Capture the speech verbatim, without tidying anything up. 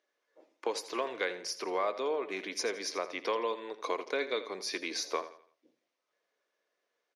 Post longa instruado li ricevis la titolon kortega konsilisto.